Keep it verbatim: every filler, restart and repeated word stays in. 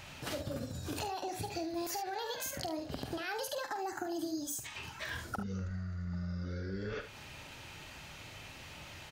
It looks like in there. So one of it's done. Now I'm just going to unlock one of these.